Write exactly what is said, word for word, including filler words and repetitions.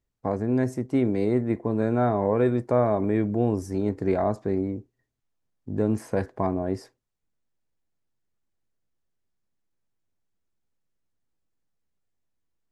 fazendo nós sentir medo e quando é na hora ele tá meio bonzinho, entre aspas, e dando certo pra nós.